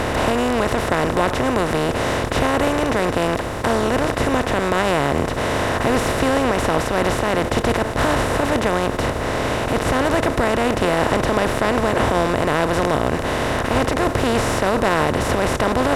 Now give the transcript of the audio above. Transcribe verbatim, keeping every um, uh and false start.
hanging with a friend, watching a movie, chatting and drinking, a little too much on my end. I was feeling myself, so I decided to take a puff of a joint. It sounded like a bright idea until my friend went home and I was alone. I had to go pee so bad, so I stumbled